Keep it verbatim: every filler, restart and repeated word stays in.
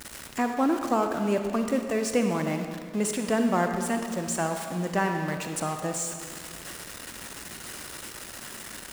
At one o'clock on the appointed Thursday morning, Mister Dunbar presented himself in the diamond merchant's office.